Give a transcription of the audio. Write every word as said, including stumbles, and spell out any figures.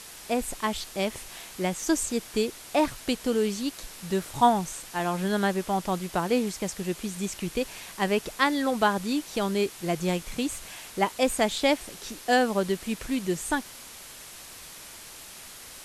S H F, la Société herpétologique de France. Alors je n'en avais pas entendu parler jusqu'à ce que je puisse discuter avec Anne Lombardi qui en est la directrice, la S H F qui œuvre depuis plus de cinq